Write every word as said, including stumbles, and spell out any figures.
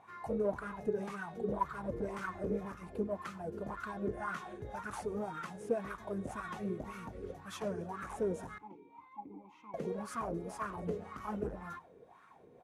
كنا كانت الأيام كنا كانت الأيام حبيبتي كما كنا كما كان الآن هذا السؤال إنسان يبقى إنسان بي بي مشاعر وإحساسه ومصاب وصعب عملنا